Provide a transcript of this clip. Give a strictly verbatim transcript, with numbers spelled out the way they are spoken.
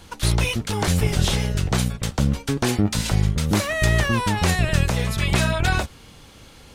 Up to speed, don't feel shit. Yeah, gets me out of